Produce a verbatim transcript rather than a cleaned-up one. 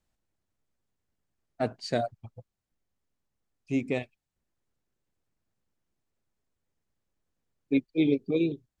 अच्छा। ठीक है। बिल्कुल बिल्कुल।